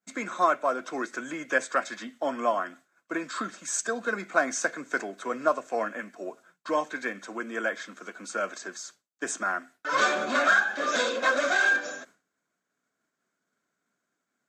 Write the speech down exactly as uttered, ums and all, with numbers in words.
He's been hired by the Tories to lead their strategy online, but in truth he's still going to be playing second fiddle to another foreign import, drafted in to win the election for the Conservatives. This man.